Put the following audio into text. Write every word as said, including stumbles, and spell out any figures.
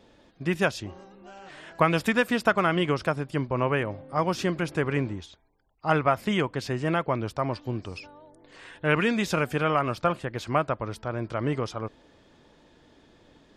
Dice así: cuando estoy de fiesta con amigos que hace tiempo no veo, hago siempre este brindis, al vacío que se llena cuando estamos juntos. El brindis se refiere a la nostalgia que se mata por estar entre amigos a los